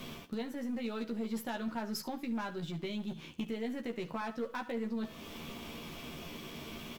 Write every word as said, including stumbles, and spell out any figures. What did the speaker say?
duzentos e sessenta e oito registraram casos confirmados de dengue e trezentos e setenta e quatro apresentam